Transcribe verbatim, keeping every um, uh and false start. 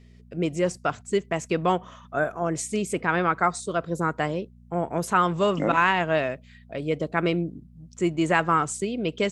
médias sportifs parce que, bon, euh, on le sait, c'est quand même encore sous-représenté. On, on s'en va ouais. vers... Il euh, y a de, quand même des avancées, mais qu'est-ce